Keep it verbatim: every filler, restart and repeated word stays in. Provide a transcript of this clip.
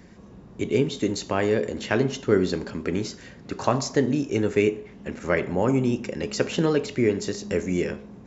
It aims to inspire and challenge tourism companies to constantly innovate and provide more unique and exceptional experiences every year.